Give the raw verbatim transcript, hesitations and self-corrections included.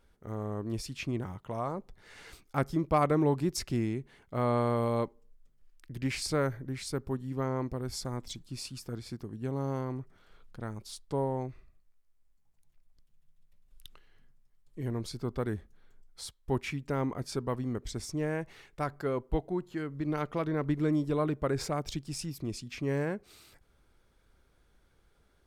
uh, měsíční náklad a tím pádem logicky, uh, když, se, když se podívám padesát tři tisíc, tady si to vydělám, krát sto, jenom si to tady spočítám, ať se bavíme přesně, tak pokud by náklady na bydlení dělaly padesát tři tisíc měsíčně,